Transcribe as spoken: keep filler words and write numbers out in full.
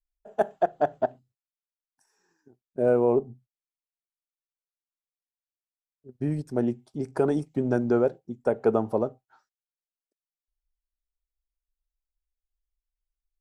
Evet, büyük ihtimal ilk, ilk kanı ilk günden döver. İlk dakikadan falan.